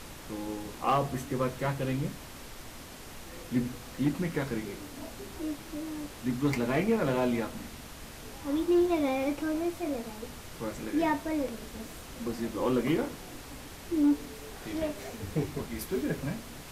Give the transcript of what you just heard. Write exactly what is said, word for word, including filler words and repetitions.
तो आप इसके बाद क्या करेंगे? लिप लिप में क्या करेंगे? लिप ग्लॉस लगाएंगे ना? लगा लिया आपने? अभी नहीं लगाया, थोड़ा सा लगाएंगे। थोड़ा सा लगेगा? यहाँ पर लगेगा बस। ये और लगेगा? ठीक है। इस पे भी रखना है।